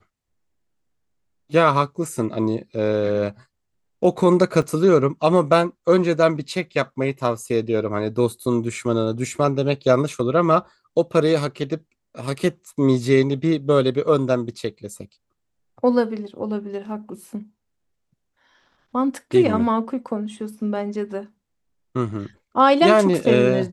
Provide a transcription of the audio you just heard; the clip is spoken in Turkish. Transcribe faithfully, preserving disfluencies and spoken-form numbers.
Ya haklısın hani e, o konuda katılıyorum ama ben önceden bir çek yapmayı tavsiye ediyorum. Hani dostun düşmanına düşman demek yanlış olur ama o parayı hak edip hak etmeyeceğini bir böyle bir önden bir çeklesek. Olabilir, olabilir, haklısın. Mantıklı Değil ya, mi? makul konuşuyorsun bence de. Hı hı. Ailem çok Yani e, sevinir